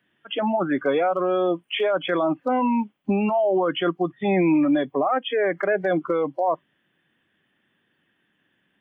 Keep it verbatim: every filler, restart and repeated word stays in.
Facem muzică, iar ceea ce lansăm, nouă cel puțin ne place, credem că poate